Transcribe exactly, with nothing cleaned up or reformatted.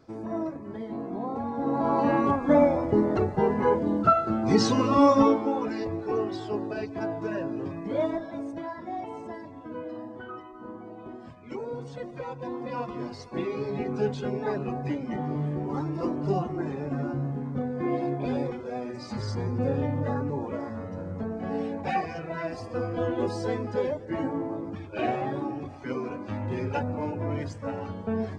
E sono pure il corso bel cappello per le scale salire. Luce, fata, pioggia, spirito gemello, dimmi quando tornerà. E lei si sente innamorata e il resto non lo sente più. È un fiore che la conquista